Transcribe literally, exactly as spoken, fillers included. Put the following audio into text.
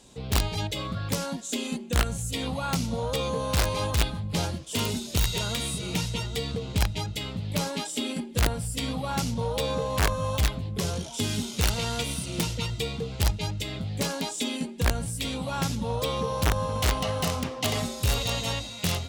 Cante, dance o amor. Cante, dance. Cante, dance o amor. Cante, dance. Cante, dance o amor.